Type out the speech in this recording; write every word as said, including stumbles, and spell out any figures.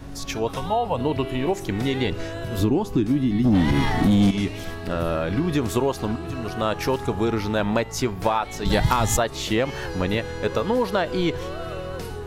с чего-то нового, но до тренировки мне лень. Взрослые люди ленивые, и э, людям, взрослым людям нужна четко выраженная мотивация. А зачем мне это нужно? И